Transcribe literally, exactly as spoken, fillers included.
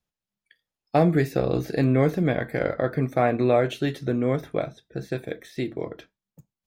Umbrisols in North America are confined largely to the Northwest Pacific seaboard.